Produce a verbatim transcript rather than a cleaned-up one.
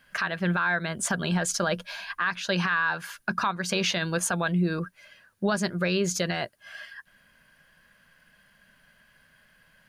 kind of environment suddenly has to like actually have a conversation with someone who wasn't raised in it.